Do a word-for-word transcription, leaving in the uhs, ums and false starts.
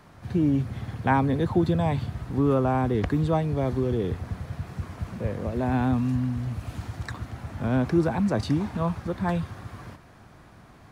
thì làm những cái khu như này vừa là để kinh doanh và vừa để để gọi là uh, thư giãn giải trí, nó rất hay.